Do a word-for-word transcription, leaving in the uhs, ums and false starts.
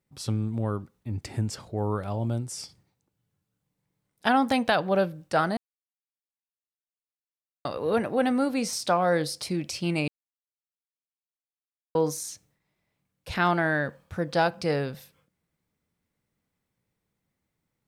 some more intense horror elements. I don't think that would have done it. When when a movie stars two teenagers, it's counterproductive